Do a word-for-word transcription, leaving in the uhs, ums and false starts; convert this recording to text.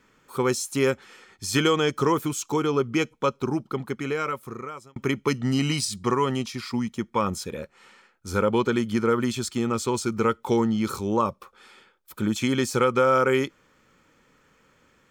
в хвосте. Зеленая кровь ускорила бег по трубкам капилляров, разом приподнялись бронечешуйки панциря. Заработали гидравлические насосы драконьих лап. Включились радары.